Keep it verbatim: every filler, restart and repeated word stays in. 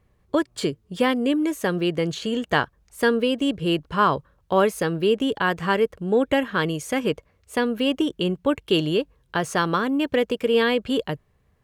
उच्च या निम्न संवेदनशीलता, संवेदी भेदभाव और संवेदी आधारित मोटर हानि सहित संवेदी इनपुट के लिए असामान्य प्रतिक्रियाएँ भी